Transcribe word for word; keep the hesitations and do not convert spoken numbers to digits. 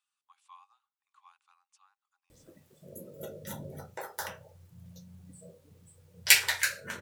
My father? Inquired Valentine, uneasily.